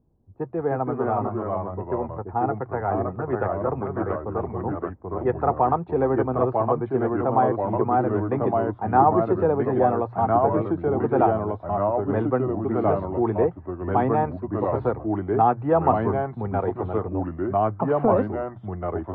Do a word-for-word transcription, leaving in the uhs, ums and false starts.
Budget വേണമെന്നതാണ് ഏറ്റവും പ്രധാനപ്പെട്ട കാര്യമെന്ന് വിദഗ്ധർ മുന്നറിയിപ്പ് നൽകുന്നു. എത്ര പണം ചെലവിടുമെന്നത് സംബന്ധിച്ച് വ്യക്തമായ തീരുമാനമില്ലെങ്കിൽ അനാവശ്യ ചെലവ് ചെയ്യാനുള്ള സാധ്യതകൾ കൂടുതലാണ്. മെൽബൺ ബിസിനസ് സ്കൂളിലെ ഫൈനാൻസ് പ്രൊഫസർ നാദിയ മസൂദ് മുന്നറിയിപ്പ് നൽകുന്നു.